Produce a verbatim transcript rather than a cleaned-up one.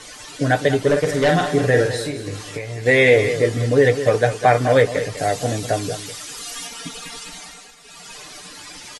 una película que se llama Irreversible, que es de, del mismo director Gaspar Noé, que te estaba comentando.